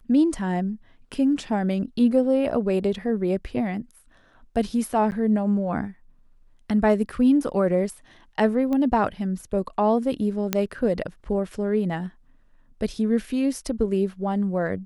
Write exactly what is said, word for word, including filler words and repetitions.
Meantime, King Charming eagerly awaited her reappearance, but he saw her no more, and by the queen's orders everyone about him spoke all the evil they could of poor Florina, but he refused to believe one word.